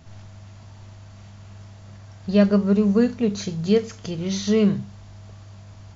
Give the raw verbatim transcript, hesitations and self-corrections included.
я говорю выключить детский режим